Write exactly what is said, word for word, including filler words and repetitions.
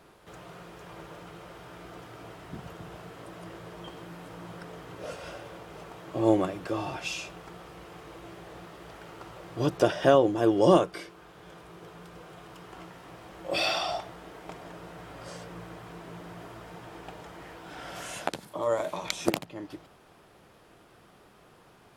Oh my gosh. What the hell? My luck. Alright. Oh shoot. Can't keep...